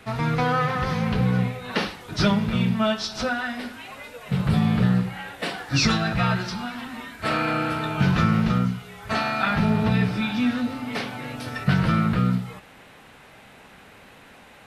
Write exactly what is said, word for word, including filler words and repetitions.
Don't need much time, 'cause all I got is money. I can wait for you.